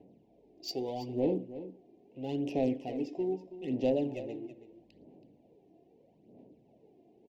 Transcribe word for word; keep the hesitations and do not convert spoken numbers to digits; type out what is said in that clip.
It's a long road. Nan Chai Primary School in Jalan Yamin.